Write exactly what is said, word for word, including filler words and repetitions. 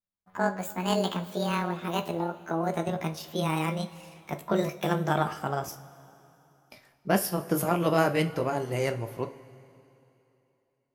آه، بسمانية اللي كان فيها والحاجات اللي هو الكوّتة دي ما كانش فيها يعني، كانت كل الكلام ده راح خلاص. بس فبتظهر له بقى بنته بقى اللي هي المفروض